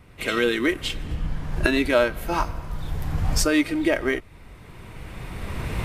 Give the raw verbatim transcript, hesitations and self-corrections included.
are really rich. And you go, fuck, so you can get rich.